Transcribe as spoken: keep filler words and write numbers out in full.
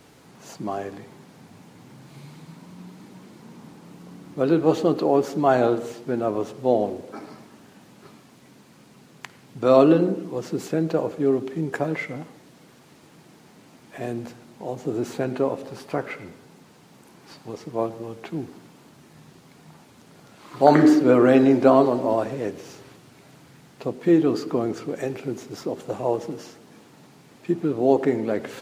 smiling. Well, it was not all smiles when I was born. Berlin was the center of European culture and also the center of destruction. This was World War Two. Bombs were raining down on our heads. Torpedoes going through entrances of the houses. People walking like